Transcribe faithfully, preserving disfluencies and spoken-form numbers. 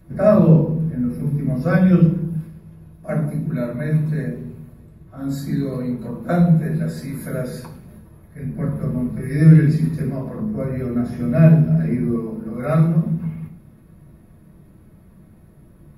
Estado en los últimos años, particularmente han sido importantes las cifras que el puerto de Montevideo y el sistema portuario nacional ha ido logrando.